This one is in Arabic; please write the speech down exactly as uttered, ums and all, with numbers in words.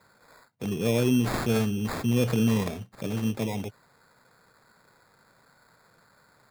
ال إيه آي مش مش مية في المية يعني، فلازم طبعا